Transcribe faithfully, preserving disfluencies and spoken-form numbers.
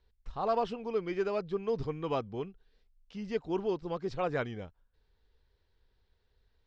থালা-বাসনগুলো মেজে দেওয়ার জন্যও ধন্যবাদ, বোন। কী যে করব তোমাকে ছাড়া জানি না।